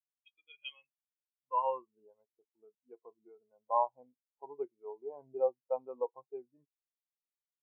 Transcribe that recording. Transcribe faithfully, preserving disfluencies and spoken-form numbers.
işte de hemen daha hızlı yemek yapabiliyorum. Yani daha hem tadı da güzel oluyor hem biraz ben de lapa sevdiğim